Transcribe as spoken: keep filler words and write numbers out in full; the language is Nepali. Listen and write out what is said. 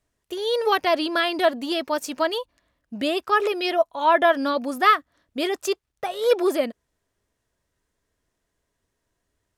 तिनवटा रिमाइन्डर दिएपछि पनि बेकरले मेरो अर्डर नबुझ्दा मेरो चित्तै बुझेन।